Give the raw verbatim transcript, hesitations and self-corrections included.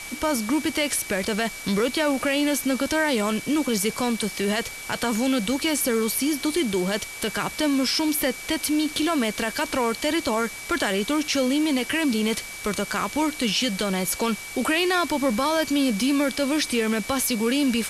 Pas grupit e ekspertëve, mbrojtja e Ukrainës në këtë rajon nuk rrezikon të thyhet. Ata vunë në dukje se Rusisë do t'i duhet të kapte më shumë se tetë mijë kilometra katror territor për të arritur qëllimin e Kremlinit për të kapur të gjithë Donetskun. Ukraina po përballet me një dimër të vështirë me pasiguri mbi